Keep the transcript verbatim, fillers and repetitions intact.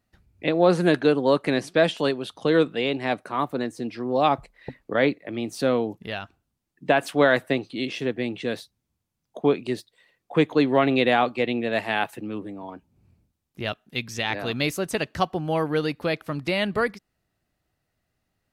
It wasn't a good look, and especially it was clear that they didn't have confidence in Drew Lock, right? I mean, so yeah, that's where I think it should have been just quick, just quickly running it out, getting to the half, and moving on. Yep, exactly. Yeah. Mace, let's hit a couple more really quick from Dan Burke.